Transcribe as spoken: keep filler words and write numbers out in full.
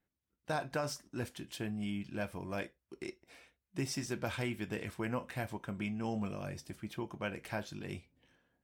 that does lift it to a new level. Like it, this is a behaviour that if we're not careful can be normalised. If we talk about it casually,